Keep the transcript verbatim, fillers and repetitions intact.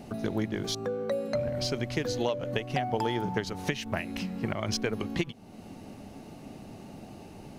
that we do. So the kids love it. They can't believe that there's a fish bank, you know, instead of a piggy.